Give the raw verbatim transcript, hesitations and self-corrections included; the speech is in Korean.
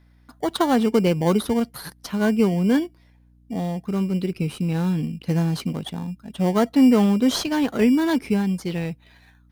꽂혀 가지고 내 머릿속으로 탁 자각이 오는 어 그런 분들이 계시면 대단하신 거죠. 그러니까 저 같은 경우도 시간이 얼마나 귀한지를